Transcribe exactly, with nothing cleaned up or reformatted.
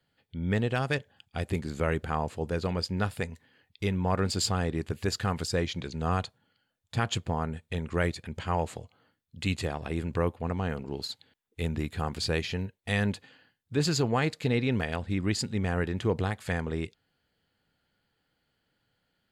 minute of it, I think is very powerful. There's almost nothing in modern society that this conversation does not touch upon in great and powerful detail. I even broke one of my own rules in the conversation. And this is a white Canadian male. He recently married into a black family.